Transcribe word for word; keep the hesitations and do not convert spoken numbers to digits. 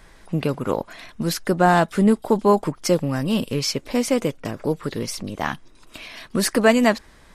공격으로 모스크바 브누코보 국제공항이 일시 폐쇄됐다고 보도했습니다. 모스크바는 앞